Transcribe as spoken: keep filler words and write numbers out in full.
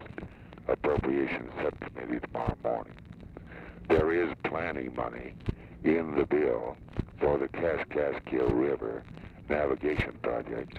Appropriations Subcommittee tomorrow morning. There is plenty money in the bill for the Kaskaskia River Navigation Project.